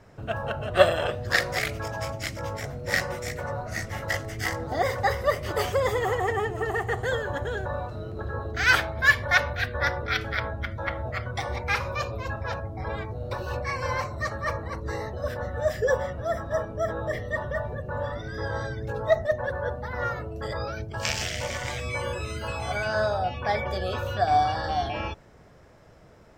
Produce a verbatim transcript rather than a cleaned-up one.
Oh, parte de eso.